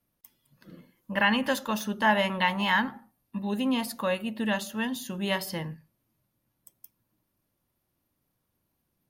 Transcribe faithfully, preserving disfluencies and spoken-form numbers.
Granitozko zutabeen gainean budinezko egitura zuen zubia zen.